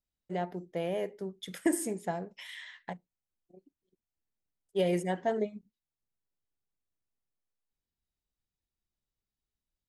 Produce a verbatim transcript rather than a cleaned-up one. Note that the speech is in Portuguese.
olhar pro teto, tipo assim, sabe? E é exatamente.